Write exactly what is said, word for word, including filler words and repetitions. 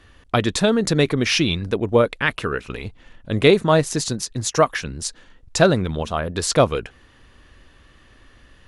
I determined to make a machine that would work accurately and gave my assistants instructions, telling them what I had discovered.